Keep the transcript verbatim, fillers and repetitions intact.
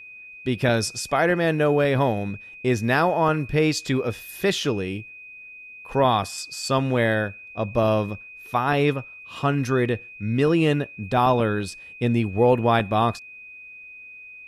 because Spider-Man No Way Home is now on pace to officially cross somewhere above five hundred million dollars in the worldwide box.